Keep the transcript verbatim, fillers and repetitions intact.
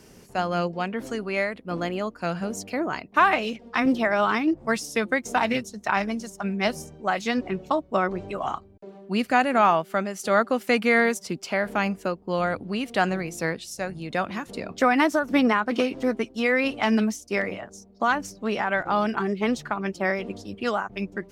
fellow wonderfully weird millennial co-host Caroline. Hi, I'm Caroline. We're super excited to dive into some myths, legend, and folklore with you all. We've got it all, from historical figures to terrifying folklore. We've done the research, so you don't have to. Join us as we navigate through the eerie and the mysterious. Plus, we add our own unhinged commentary to keep you laughing for